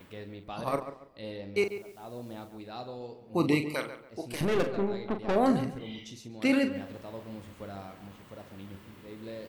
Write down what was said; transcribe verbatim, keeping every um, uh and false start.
que es mi padre, eh, me ha tratado, me ha cuidado वो देखकर वो कहने लगता है तू कौन है तेरे me ha tratado como si fuera como si fuera su niño, increíble.